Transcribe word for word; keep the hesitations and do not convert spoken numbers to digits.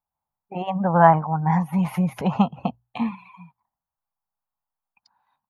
Sin duda alguna, sí, sí, sí.